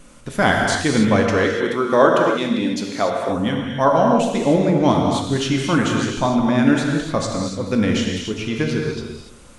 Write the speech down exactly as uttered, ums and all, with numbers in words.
The facts given by Drake with regard to the Indians of California are almost the only ones which he furnishes upon the manners and customs of the nations which he visited.